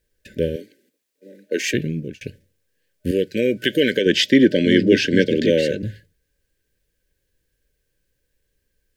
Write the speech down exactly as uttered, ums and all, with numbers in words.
Да. Ощущением больше. Вот. Ну, прикольно, когда четыре там, и больше метров, да.